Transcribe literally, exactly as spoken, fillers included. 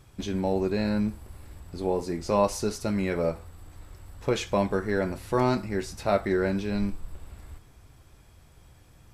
engine molded in, as well as the exhaust system. You have a push bumper here on the front. Here's the top of your engine.